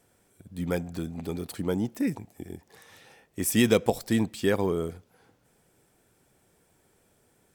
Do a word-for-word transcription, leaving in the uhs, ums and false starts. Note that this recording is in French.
de, de, de notre humanité. Et essayer d'apporter une pierre... Euh,